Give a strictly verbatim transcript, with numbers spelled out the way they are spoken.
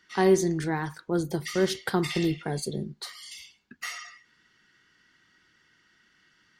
Eisendrath was the first company president.